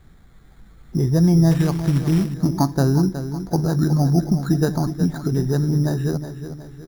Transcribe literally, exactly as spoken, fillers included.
Les aménageurs privés sont quant à eux probablement beaucoup plus attentifs que les aménageurs